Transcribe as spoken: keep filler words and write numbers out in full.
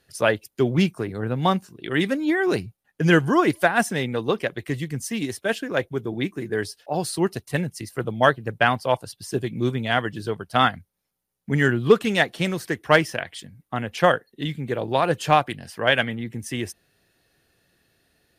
It's like the weekly or the monthly or even yearly. And they're really fascinating to look at because you can see, especially like with the weekly, there's all sorts of tendencies for the market to bounce off of specific moving averages over time. When you're looking at candlestick price action on a chart, you can get a lot of choppiness, right? I mean, you can see